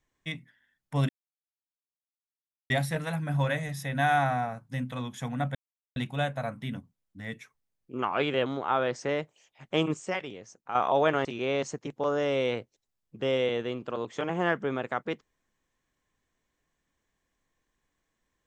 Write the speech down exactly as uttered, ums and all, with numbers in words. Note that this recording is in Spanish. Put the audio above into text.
Y podría ser de las mejores escenas de introducción a una pe- película de Tarantino, de hecho. No, y de, mu- a veces en series, a- o bueno, sigue ese tipo de, de, de introducciones en el primer capítulo.